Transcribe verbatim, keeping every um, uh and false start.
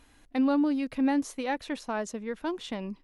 And when will you commence the exercise of your function?